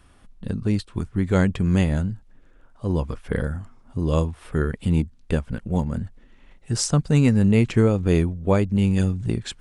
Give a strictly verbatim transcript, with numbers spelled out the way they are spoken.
at least with regard to man, a love affair, a love for any definite woman, is something in the nature of a widening of the expression.